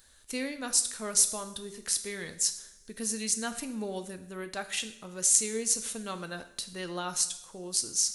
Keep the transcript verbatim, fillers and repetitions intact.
Theory must correspond with experience, because it is nothing more than the reduction of a series of phenomena to their last causes.